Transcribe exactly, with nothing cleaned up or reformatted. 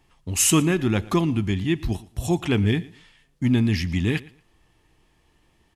On sonnait de la corne de bélier pour proclamer une année jubilaire.